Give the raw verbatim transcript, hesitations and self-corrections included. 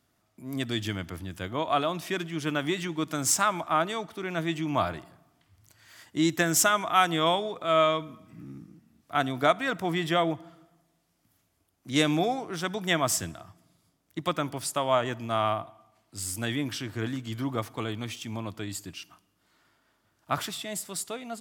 Nie dojdziemy pewnie tego, ale on twierdził, że nawiedził go ten sam anioł, który nawiedził Marię. I ten sam anioł, e, anioł Gabriel powiedział jemu, że Bóg nie ma syna. I potem powstała jedna z największych religii, druga w kolejności monoteistyczna. A chrześcijaństwo stoi na